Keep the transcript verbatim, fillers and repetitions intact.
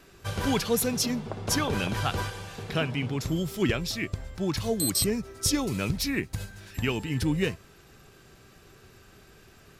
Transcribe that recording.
不超三千就能看，看病不出阜阳市，不超五千就能治，有病住院